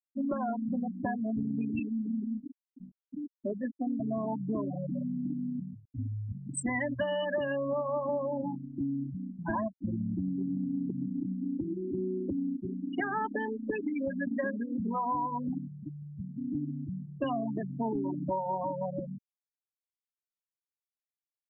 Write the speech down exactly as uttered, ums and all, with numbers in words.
Before